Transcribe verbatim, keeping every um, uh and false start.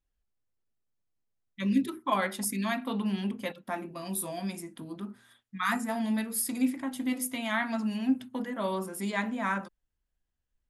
É muito forte, assim, não é todo mundo que é do Talibã, os homens e tudo, mas é um número significativo. Eles têm armas muito poderosas e aliados.